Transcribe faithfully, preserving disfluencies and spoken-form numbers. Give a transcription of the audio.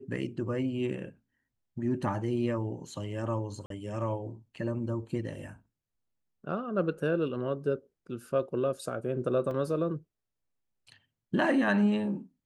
بقيت دبي بيوت عادية وقصيرة وصغيرة والكلام ده وكده يعني. اه انا بتهيألي الامارات ديت تلفها كلها في ساعتين ثلاثة مثلا. لا يعني